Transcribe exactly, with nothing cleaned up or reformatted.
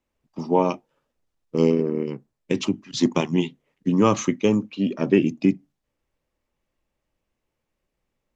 pouvoir euh, être plus épanoui. L'Union africaine qui avait été